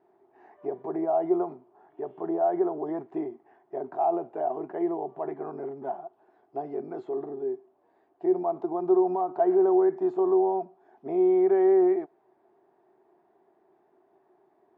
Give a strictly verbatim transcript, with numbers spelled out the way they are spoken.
எப்படியாகிலும் எப்படியாகிலும் உயர்த்தி என் காலத்தை அவர் கையில் ஒப்படைக்கணும்னு இருந்தால் நான் என்ன சொல்கிறது? தீர்மானத்துக்கு வந்துடுவோமா? கைகளை உயர்த்தி சொல்லுவோம், நீரே